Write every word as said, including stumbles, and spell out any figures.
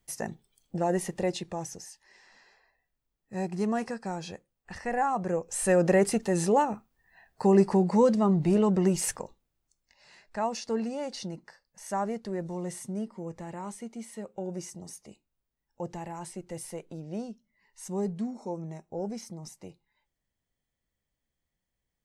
dvadeset treći pasos, gdje majka kaže: hrabro se odrecite zla, koliko god vam bilo blisko. Kao što liječnik savjetuje bolesniku otarasiti se ovisnosti, otarasite se i vi svoje duhovne ovisnosti